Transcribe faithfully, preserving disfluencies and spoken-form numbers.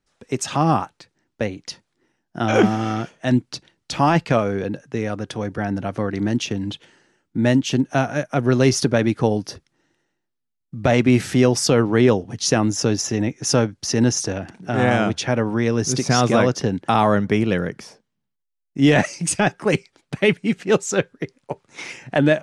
it's Heartbeat. Uh, and Tyco, and the other toy brand that I've already mentioned, mentioned uh, uh, released a baby called Baby Feel So Real, which sounds so cynic, so sinister, uh, yeah. which had a realistic skeleton. Like R and B lyrics. Yeah, exactly. Baby Feel So Real. And the,